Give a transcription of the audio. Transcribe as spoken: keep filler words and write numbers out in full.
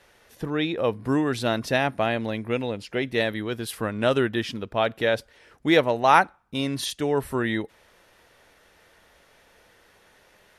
three of Brewers on Tap. I am Lane Grindle, and it's great to have you with us for another edition of the podcast. We have a lot in store for you.